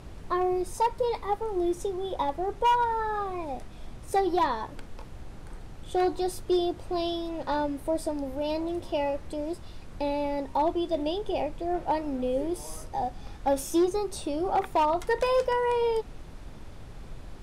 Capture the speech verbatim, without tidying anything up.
our second ever Lucy we ever bought. So yeah, she'll just be playing um, for some random characters, and I'll be the main character of a new uh, of season two of Fall of the Bakery.